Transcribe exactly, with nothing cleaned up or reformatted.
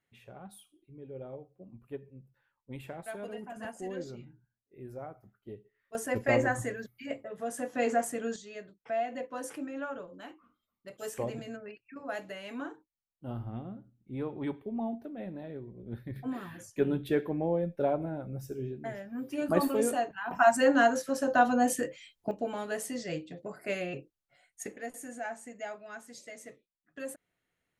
inchaço e melhorar o pulmão, porque o inchaço era a última fazer a coisa, cirurgia. Né? Exato, porque você fez tava... a cirurgia, você fez a cirurgia do pé depois que melhorou, né? Depois Só que diminuiu de... o edema. Aham, uhum. e, o, e o pulmão também, né? Eu... Pulmão, porque eu não tinha como entrar na, na cirurgia. É, não tinha Mas como foi... você dar, fazer nada se você estava com o pulmão desse jeito, porque se precisasse de alguma assistência,